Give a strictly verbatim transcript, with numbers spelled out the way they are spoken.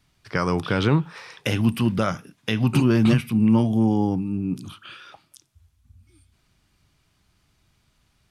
така да го кажем. Егото, да. Егото е нещо много...